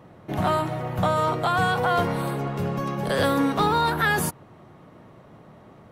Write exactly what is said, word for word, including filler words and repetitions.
Oh, oh, oh, oh. The more